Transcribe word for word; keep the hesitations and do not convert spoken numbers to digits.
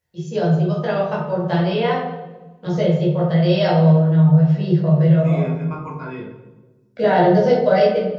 Visión. Si vos trabajas por tarea, no sé si es por tarea o no, o es fijo, Sí, pero es, es más por tarea. claro, entonces por ahí te